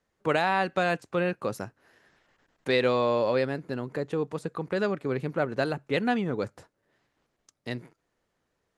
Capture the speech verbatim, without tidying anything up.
temporal para exponer cosas. Pero obviamente nunca he hecho poses completas porque, por ejemplo, apretar las piernas a mí me cuesta. En-